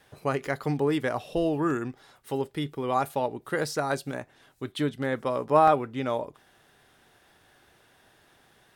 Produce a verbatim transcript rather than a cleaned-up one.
Like, I couldn't believe it. A whole room full of people who I thought would criticise me, would judge me, blah, blah, blah, would, you know...